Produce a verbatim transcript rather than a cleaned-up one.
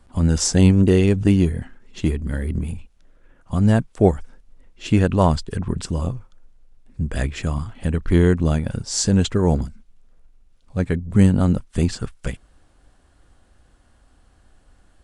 On the same day of the year she had married me. On that fourth she had lost Edward's love, and Bagshaw had appeared like a sinister omen, like a grin on the face of fate.